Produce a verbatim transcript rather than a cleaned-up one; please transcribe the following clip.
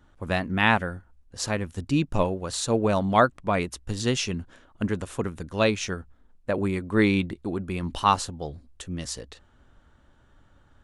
For that matter, the site of the depot was so well marked by its position under the foot of the glacier that we agreed it would be impossible to miss it.